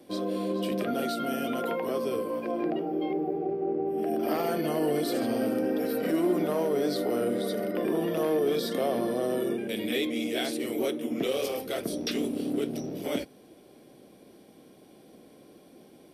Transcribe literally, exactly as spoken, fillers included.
Treat the next man like a brother. And I know it's hard. If you know it's worse, then you know it's hard. And they be asking, what do love got to do with the point?